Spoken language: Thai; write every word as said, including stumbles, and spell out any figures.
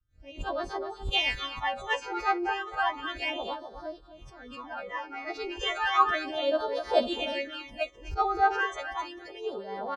เฮ้ยแต่ว่าฉันว่าแกเอาไปเพราะว่าฉันจำได้ก่อนที่แกบอกว่าบอกว่าเฮ้ยขอยืมหน่อยได้ไหมแล้วทีนี้แกก็เอาไปเลยแล้วก็ไม่เข็นอีกเลยในตู้เสื้อผ้าฉันตอนนี้มันไม่อยู่แล้วอะ